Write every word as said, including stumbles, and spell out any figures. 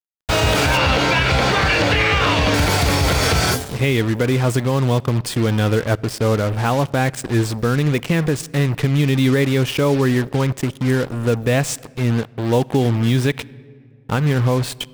Hey everybody, how's it going? Welcome to another episode of Halifax is Burning, the campus and community radio show where you're going to hear the best in local music. I'm your host,